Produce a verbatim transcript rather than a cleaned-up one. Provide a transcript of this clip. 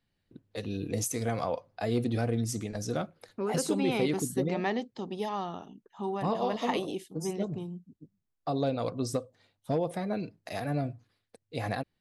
الانستجرام او اي فيديوهات ريلز بينزلها، هو ده بحسهم طبيعي، بيفيكوا بس الدنيا. جمال الطبيعة هو اه ال- هو اه اه الحقيقي في- بين بالظبط. الاتنين. الله ينور بالظبط. فهو فعلا يعني انا يعني